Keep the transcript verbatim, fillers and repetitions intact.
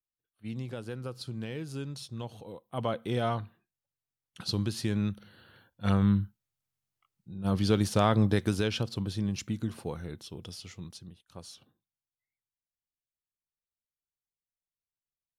weniger sensationell sind, noch aber eher so ein bisschen, ähm, na, wie soll ich sagen, der Gesellschaft so ein bisschen den Spiegel vorhält. So, das ist schon ziemlich krass.